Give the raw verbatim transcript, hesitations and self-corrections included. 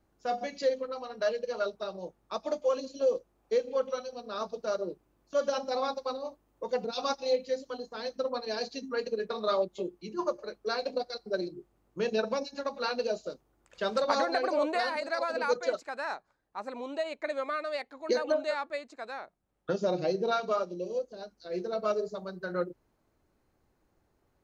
Submit చేయకుండా మనం direct గా వెళ్తాము. అప్పుడు పోలీసులు ఎయిర్పోర్ట్ లోనే మనం ఆపుతారు. సో దాని తర్వాత మనం ఒక డ్రామా క్రియేట్ చేసి మళ్ళీ సాయంత్రం మన యాస్టిన్ ఫ్లైట్ కి రిటర్న్ రావచ్చు. ఇది ఒక ప్లాన్ ప్రకారం జరిగింది. మేము నిర్బంధించడం ప్లాన్ కాదు సార్. చంద్రబాబు ముందే హైదరాబాద్ లో ఆపేయచ్చు కదా, అసలు ముందే ఇక్కడ విమానం ఎక్కకుండా ముందే ఆపేయచ్చు కదా సార్. హైదరాబాద్ లో హైదరాబాద్ కి సంబంధించిన